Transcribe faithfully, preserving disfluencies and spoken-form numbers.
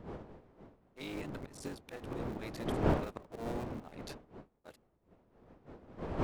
He and Missus Bedwin waited for her all night.